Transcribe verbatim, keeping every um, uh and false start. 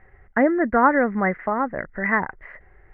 I am the daughter of my father, perhaps.